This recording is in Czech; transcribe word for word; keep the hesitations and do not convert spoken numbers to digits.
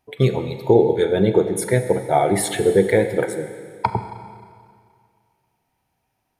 Okní omítkou objeveny gotické portály středověké tvrze.